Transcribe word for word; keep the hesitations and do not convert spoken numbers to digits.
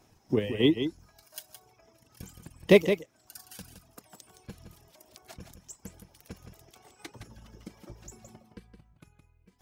Wait. Take it. Take it.